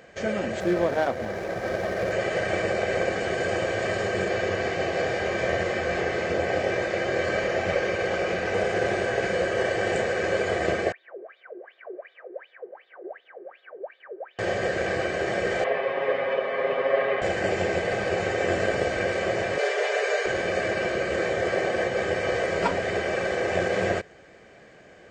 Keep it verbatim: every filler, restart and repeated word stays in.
and see what happens.